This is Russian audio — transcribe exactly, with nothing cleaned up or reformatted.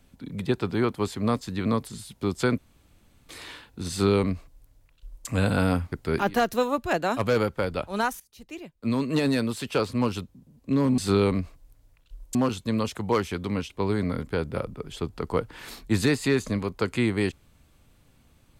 где-то дает восемнадцать-девятнадцать процентов з... Это... От, от ВВП, да? А ВВП, да. У нас четыре? Ну, не-не, ну сейчас может, ну, з... может немножко больше, я думаю, что половина, пять, да, да, что-то такое. И здесь есть вот такие вещи.